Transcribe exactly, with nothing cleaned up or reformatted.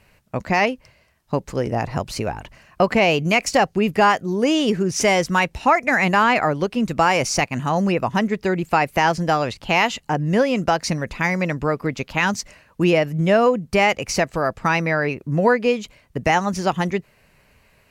Okay? Hopefully that helps you out. Okay, next up, we've got Lee, who says, my partner and I are looking to buy a second home. We have one hundred thirty-five thousand dollars cash, a million bucks in retirement and brokerage accounts. We have no debt except for our primary mortgage. The balance is one hundred